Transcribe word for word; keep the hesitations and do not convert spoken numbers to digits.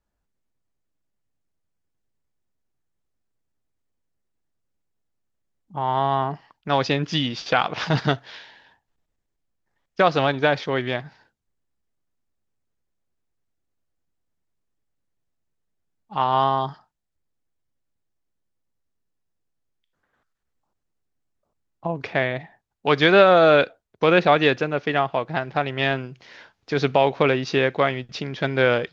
啊，那我先记一下吧。叫什么？你再说一遍。啊，OK，我觉得《伯德小姐》真的非常好看，它里面就是包括了一些关于青春的